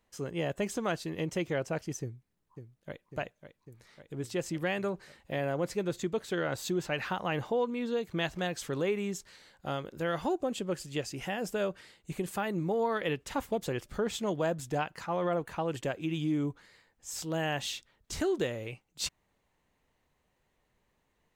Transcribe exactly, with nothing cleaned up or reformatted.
Excellent. Yeah, thanks so much, and, and take care. I'll talk to you soon. All right, bye. All right. It was Jesse Randall, and uh, once again, those two books are uh, Suicide Hotline Hold Music, Mathematics for Ladies. Um, there are a whole bunch of books that Jesse has, though. You can find more at a tough website. It's personalwebs.coloradocollege.edu slash tilde